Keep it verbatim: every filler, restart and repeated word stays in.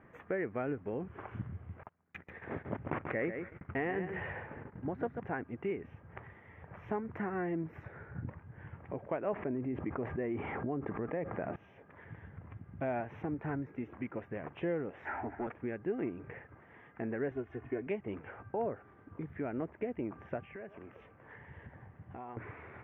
It's very valuable. Okay, and most of the time it is. Sometimes, or quite often, it is because they want to protect us. Uh, sometimes it is because they are jealous of what we are doing and the results that we are getting, or if you are not getting such results. Um,